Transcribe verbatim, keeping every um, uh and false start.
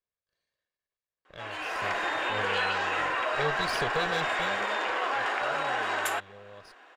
Eh, sì. Eh, ho visto prima il film e poi